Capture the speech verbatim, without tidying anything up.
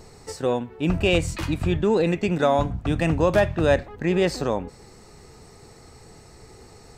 ROM. In case if you do anything wrong, you can go back to your previous ROM.